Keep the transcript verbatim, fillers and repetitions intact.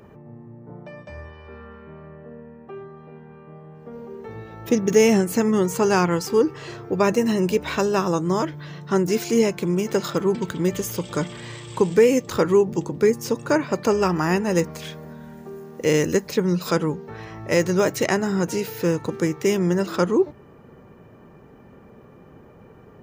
في البداية هنسمي ونصلي على الرسول، وبعدين هنجيب حلة على النار هنضيف ليها كمية الخروب وكمية السكر. كوباية خروب وكوباية سكر هطلع معانا لتر آه لتر من الخروب. آه دلوقتي أنا هضيف كوبايتين من الخروب